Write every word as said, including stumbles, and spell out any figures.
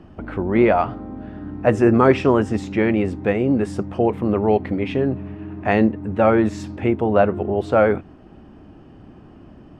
A career. As emotional as this journey has been, the support from the Royal Commission and those people that have also